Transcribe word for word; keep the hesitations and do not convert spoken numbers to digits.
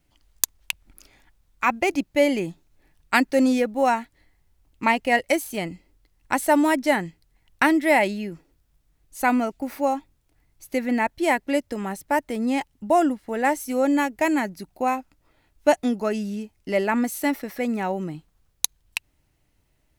Abedi Pele, Anthony Yeboah, Michael Essien, Asamoah Gyan, Andre Ayew, Samuel Kuffour, Stephen Appiah kple Thomas Partey nye bɔluƒola siwo na Ghana dukɔa ƒe ŋgɔyiyi le lãmesẽfefenyawo me.